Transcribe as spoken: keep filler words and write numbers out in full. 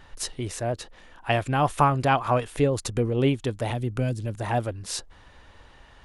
he said. "I have now found out how it feels to be relieved of the heavy burden of the heavens."